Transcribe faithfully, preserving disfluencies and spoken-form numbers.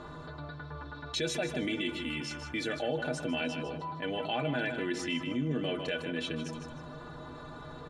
Just like the media keys, these are all customizable and will automatically receive new remote definitions